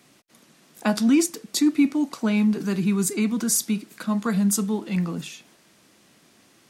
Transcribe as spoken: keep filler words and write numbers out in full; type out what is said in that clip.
At least two people claimed that he was able to speak comprehensible English.